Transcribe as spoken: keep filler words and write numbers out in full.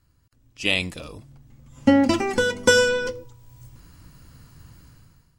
Django.